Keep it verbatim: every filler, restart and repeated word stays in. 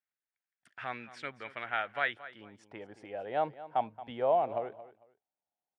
han snubben från den här Vikings-tv-serien, han Björn, har